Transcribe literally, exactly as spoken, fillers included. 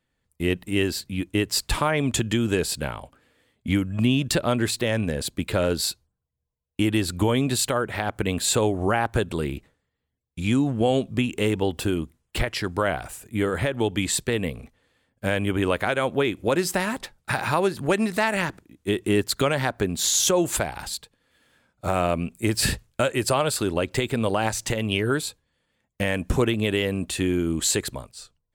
It is, it's time to do this now. You need to understand this because it is going to start happening so rapidly, you won't be able to catch your breath. Your head will be spinning, and you'll be like, I don't, wait, what is that? How is, when did that happen? It, it's going to happen so fast. Um, it's, uh, it's honestly like taking the last ten years and putting it into six months.